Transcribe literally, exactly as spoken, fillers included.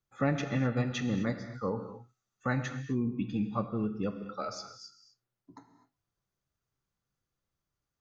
French intervention in Mexico, French food became popular with the upper classes.